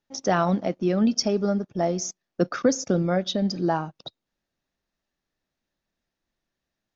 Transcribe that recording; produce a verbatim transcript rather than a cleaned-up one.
down at the only table in the place, the crystal merchant laughed.